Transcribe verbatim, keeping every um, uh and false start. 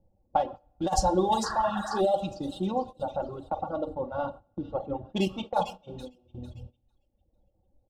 La salud está en cuidados intensivos, la salud está pasando por una situación crítica en, en,